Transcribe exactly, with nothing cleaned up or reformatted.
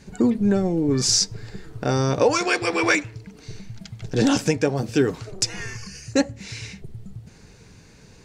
Who knows? Uh, oh, wait, wait, wait, wait, wait! I did not think that went through.